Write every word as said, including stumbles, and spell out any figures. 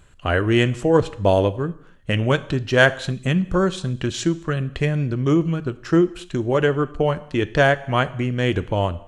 I reinforced Bolivar and went to Jackson in person to superintend the movement of troops to whatever point the attack might be made upon.